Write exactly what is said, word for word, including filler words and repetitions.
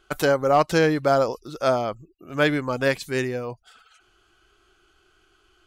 that, but I'll tell you about it uh, maybe in my next video.